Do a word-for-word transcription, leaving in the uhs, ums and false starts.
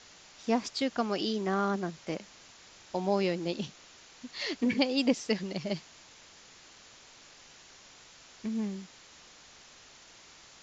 冷やし中華もいいなぁなんて思うようにね、いいですよね。うん。